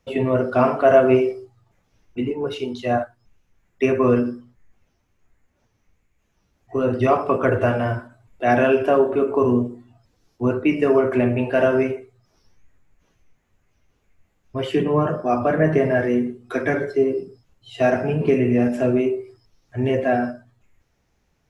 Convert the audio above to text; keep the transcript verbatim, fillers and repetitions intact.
मशीनवर काम करावे, मिलिंग मशीनच्या टेबल वर जॉब पकडताना पॅरलचा उपयोग करून वर्कपीस जवळ क्लॅम्पिंग करावे. मशीनवर वापरण्यात येणारे कटरचे शार्पनिंग केलेले असावे, अन्यथा